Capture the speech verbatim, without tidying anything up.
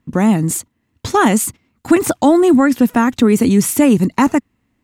brands. Plus, Quince only works with factories that use safe and ethical